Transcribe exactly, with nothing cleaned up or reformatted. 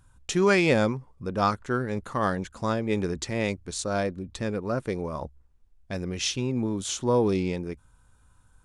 two a m, the doctor and Carnes climbed into the tank beside Lieutenant Leffingwell, and the machine moved slowly into the